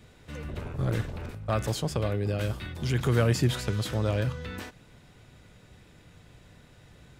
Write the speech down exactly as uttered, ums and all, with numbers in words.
Allez. Ah, attention, ça va arriver derrière. Je vais cover ici parce que ça vient souvent derrière.